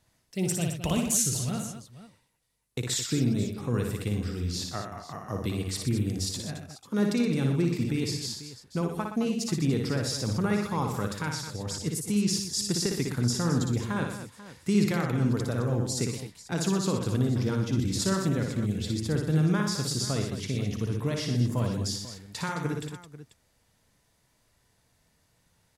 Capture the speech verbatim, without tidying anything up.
Things like bites as well. Extremely horrific injuries are, are, are being experienced uh, on a daily, on a weekly basis. Now, what needs to be addressed, and when I call for a task force, it's these specific concerns we have. These Garda members that are out sick as a result of an injury on duty, serving their communities, there's been a massive societal change with aggression and violence targeted